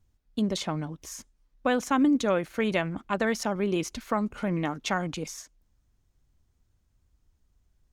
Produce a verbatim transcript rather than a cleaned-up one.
in the show notes. While some enjoy freedom, others are released from criminal charges.